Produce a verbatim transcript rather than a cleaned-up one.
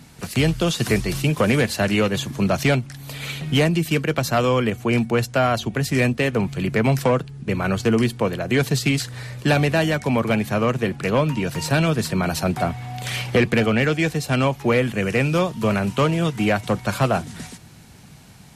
ciento setenta y cinco aniversario de su fundación. Ya en diciembre pasado le fue impuesta a su presidente, don Felipe Monfort, de manos del obispo de la diócesis, la medalla como organizador del pregón diocesano de Semana Santa. El pregonero diocesano fue el reverendo don Antonio Díaz Tortajada,